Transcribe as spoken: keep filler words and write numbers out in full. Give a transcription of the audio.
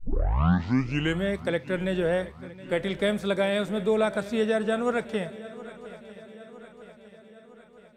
जिले में कलेक्टर ने जो है कैटल कैंप्स लगाए हैं, उसमें दो लाख अस्सी हजार जानवर रखे हैं।